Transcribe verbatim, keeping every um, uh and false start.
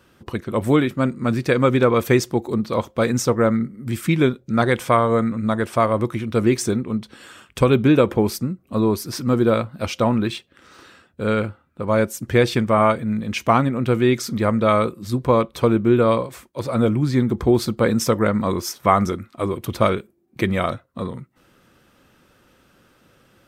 prickelnd. Obwohl, ich meine, man sieht ja immer wieder bei Facebook und auch bei Instagram, wie viele Nugget-Fahrerinnen und Nugget-Fahrer wirklich unterwegs sind und tolle Bilder posten. Also es ist immer wieder erstaunlich. Äh, da war jetzt ein Pärchen, war in, in Spanien unterwegs und die haben da super tolle Bilder aus Andalusien gepostet bei Instagram. Also es ist Wahnsinn. Also total genial. Also